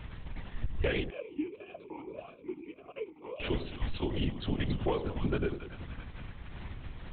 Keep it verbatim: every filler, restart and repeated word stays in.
Der Schuss sowie zu den Vordergründen.